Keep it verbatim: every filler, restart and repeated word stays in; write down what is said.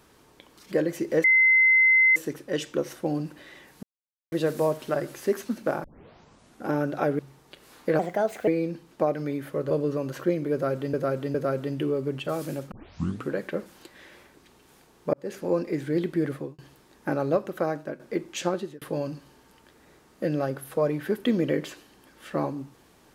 Galaxy S six Edge Plus phone, which I bought like six months back, and I it has a curved screen. Pardon me for the bubbles on the screen because I didn't I didn't I didn't do a good job in a protector. But this phone is really beautiful, and I love the fact that it charges your phone in like forty to fifty minutes from